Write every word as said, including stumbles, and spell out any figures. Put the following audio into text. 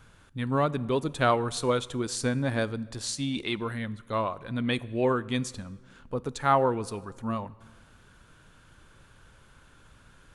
Nimrod then built a tower so as to ascend to heaven to see Abraham's God and to make war against him, but the tower was overthrown.